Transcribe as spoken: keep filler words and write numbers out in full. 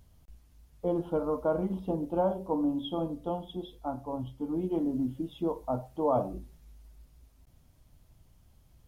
El Ferrocarril Central comenzó entonces a construir el edificio actual.